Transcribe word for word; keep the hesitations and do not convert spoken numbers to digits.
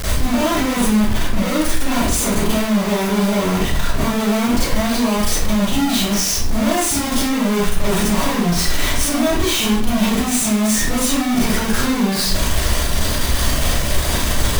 Both flights are beginning their reload on the right and left engages. Let's make a move over the hold, so that the ship in hidden seas will surrender for cruise.